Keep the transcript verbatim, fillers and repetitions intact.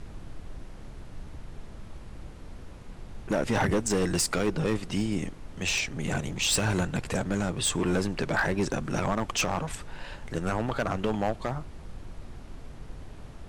لا، في حاجات زي السكاي دايف دي مش يعني مش سهلة انك تعملها بسهولة، لازم تبقى حاجز قبلها، وانا مكنتش اعرف، لان هما كان عندهم موقع